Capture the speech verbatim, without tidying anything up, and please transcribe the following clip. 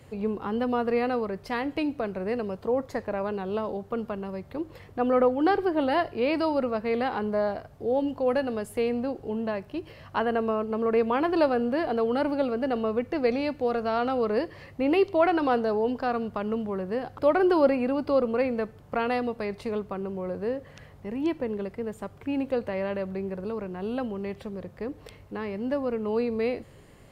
அந்த மாதிரியான ஒரு சாண்டிங் பண்ணுறதே நம்ம த்ரோட் சக்கராவை நல்லா ஓப்பன் பண்ண வைக்கும். நம்மளோட உணர்வுகளை ஏதோ ஒரு வகையில் அந்த ஓம் கூட நம்ம சேர்ந்து உண்டாக்கி அதை நம்ம நம்மளுடைய மனதில் வந்து அந்த உணர்வுகள் வந்து நம்ம விட்டு வெளியே போகிறதான ஒரு நினைப்போடு நம்ம அந்த ஓம்காரம் பண்ணும் பொழுது தொடர்ந்து ஒரு இருபத்தோரு முறை இந்த பிராணாயாம பயிற்சிகள் பண்ணும் பொழுது நிறைய பெண்களுக்கு இந்த சப்கிளினிக்கல் தைராய்டு அப்படிங்கிறதுல ஒரு நல்ல முன்னேற்றம் இருக்குது. நான் எந்த ஒரு நோயுமே